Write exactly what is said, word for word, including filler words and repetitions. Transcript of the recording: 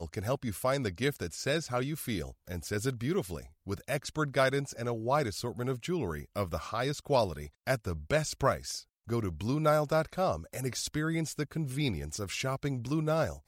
can help you find the gift that says how you feel and says it beautifully, with expert guidance and a wide assortment of jewelry of the highest quality at the best price. Go to Blue Nile dot com and experience the convenience of shopping Blue Nile,